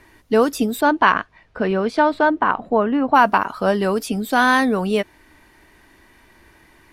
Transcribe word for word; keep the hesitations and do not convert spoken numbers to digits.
硫氰酸钯可由硝酸钯或氯化钯和硫氰酸铵溶液